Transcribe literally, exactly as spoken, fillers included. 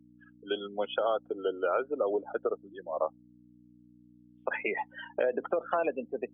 للمنشآت العزل أو الحجر في الإمارات. صحيح. دكتور خالد، أنت